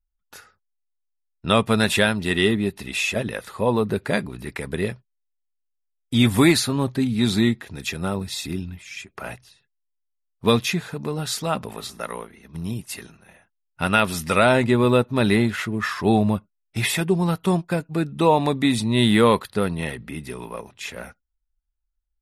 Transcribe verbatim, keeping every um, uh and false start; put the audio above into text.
Но по ночам деревья трещали от холода, как в декабре, и высунутый язык начинало сильно щипать. Волчиха была слабого здоровья, мнительная. Она вздрагивала от малейшего шума и все думала о том, как бы дома без нее кто не обидел волчат.